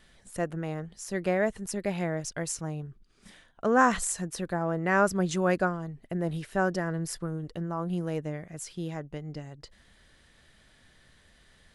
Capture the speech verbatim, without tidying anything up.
said the man. Sir Gareth and Sir Gaheris are slain. Alas, said Sir Gawain, now is my joy gone. And then he fell down and swooned, and long he lay there as he had been dead.